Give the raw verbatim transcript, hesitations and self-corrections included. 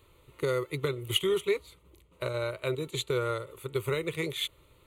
Ik, uh, ik ben bestuurslid uh, en dit is de, de verenigings...